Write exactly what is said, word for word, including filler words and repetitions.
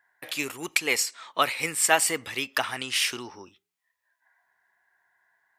की रूथलेस और हिंसा से भरी कहानी शुरू हुई।